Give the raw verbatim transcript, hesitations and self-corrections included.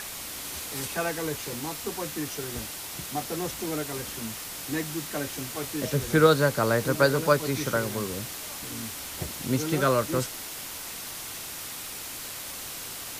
সেরা কালেকশন মাত্র পঁয়ত্রিশশো টাকা, মাত্র নষ্ট করা কালেকশন, নেকবুট কালেকশন পঁয়ত্রিশশো। এটা ফিরোজা কালার, এটার প্রাইস পঁয়ত্রিশশো টাকা পড়বে। মিষ্টি কালারটা